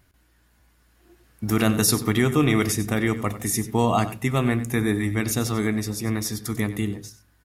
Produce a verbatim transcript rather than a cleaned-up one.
Durante su periodo universitario participó activamente de diversas organizaciones estudiantiles.